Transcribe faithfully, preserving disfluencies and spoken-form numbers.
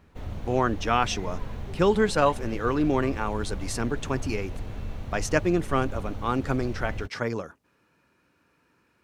born Joshua, killed herself in the early morning hours of December twenty-eighth by stepping in front of an oncoming tractor trailer.